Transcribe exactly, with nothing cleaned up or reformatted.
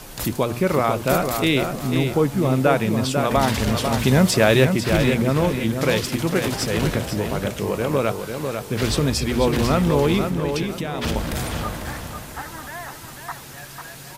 di qualche rata e non puoi più andare in nessuna banca, in nessuna finanziaria che ti negano il prestito perché sei un cattivo pagatore. Allora le persone si rivolgono a noi, noi cerchiamo